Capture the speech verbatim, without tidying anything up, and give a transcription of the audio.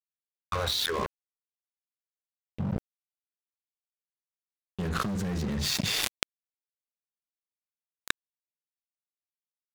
話は関西人やし